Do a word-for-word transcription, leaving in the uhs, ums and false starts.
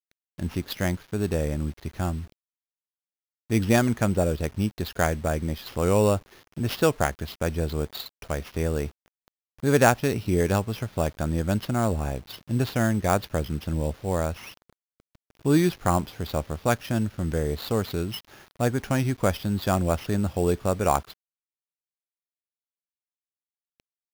and seek strength for the day and week to come. The examen comes out of a technique described by Ignatius Loyola and is still practiced by Jesuits twice daily. We have adapted it here to help us reflect on the events in our lives and discern God's presence and will for us. We'll use prompts for self-reflection from various sources, like the twenty-two questions John Wesley and the Holy Club at Oxford